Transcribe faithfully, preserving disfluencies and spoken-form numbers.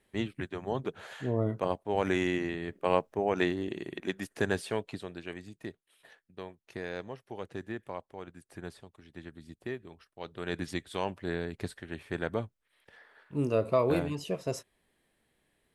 mais je les demande Ouais. par rapport les, par rapport les, les destinations qu'ils ont déjà visitées. Donc, euh, moi, je pourrais t'aider par rapport aux destinations que j'ai déjà visitées. Donc, je pourrais te donner des exemples et qu'est-ce que j'ai fait là-bas. D'accord, oui, Euh, bien sûr, ça